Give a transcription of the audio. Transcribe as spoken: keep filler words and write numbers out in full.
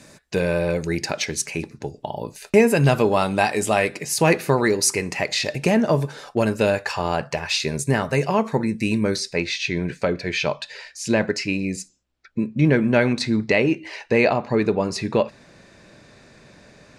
the retoucher is capable of. Here's another one that is like swipe for real skin texture, again of one of the Kardashians. Now, they are probably the most face-tuned, photoshopped celebrities, you know, known to date. They are probably the ones who got